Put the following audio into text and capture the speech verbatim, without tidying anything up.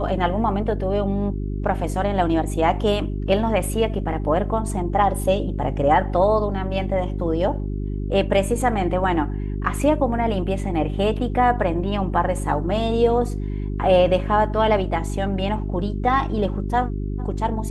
En algún momento tuve un profesor en la universidad que él nos decía que para poder concentrarse y para crear todo un ambiente de estudio, eh, precisamente, bueno, hacía como una limpieza energética, prendía un par de sahumerios, eh, dejaba toda la habitación bien oscurita y le gustaba escuchar música